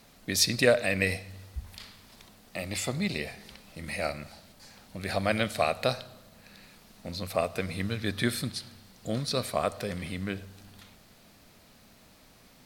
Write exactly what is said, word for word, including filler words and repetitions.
Wir sind ja eine, eine Familie im Herrn. Und wir haben einen Vater, unseren Vater im Himmel. Wir dürfen unser Vater im Himmel